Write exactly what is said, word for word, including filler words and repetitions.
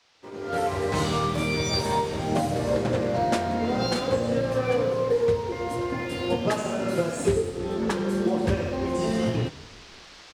On passe à la basse.